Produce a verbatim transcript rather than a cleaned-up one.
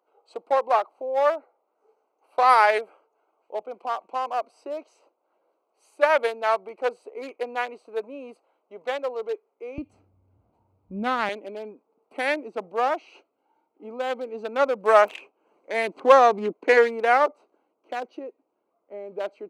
Support block four, five, open palm, palm up six, seven. Now because eight and nine is to the knees, you bend a little bit, eight, nine, and then ten is a brush, eleven is another brush, and twelve, you parry it out, catch it, and that's your